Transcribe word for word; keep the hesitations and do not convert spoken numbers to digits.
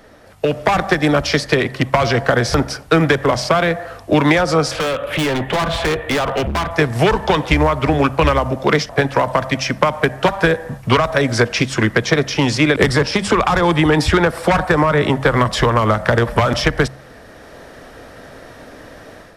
O parte din aceste echipaje care sunt în deplasare urmează să fie întoarse, iar o parte vor continua drumul până la București pentru a participa pe toată durata exercițiului, pe cele cinci zile. Exercițiul are o dimensiune foarte mare internațională, care va începe